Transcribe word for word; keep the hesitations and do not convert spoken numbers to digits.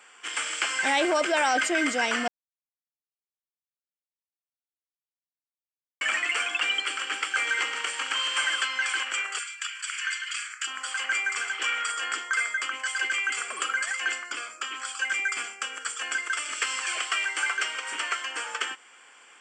And I hope you're also enjoying.